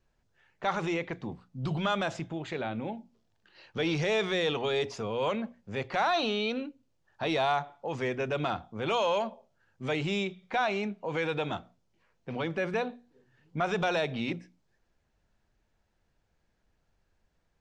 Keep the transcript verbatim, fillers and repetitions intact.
ככה זה יהיה כתוב. דוגמה מהסיפור שלנו, ויהי הבל רועה צאן, וקין היה עובד אדמה, ולא ויהי קין עובד אדמה. אתם רואים את ההבדל? מה זה בא להגיד?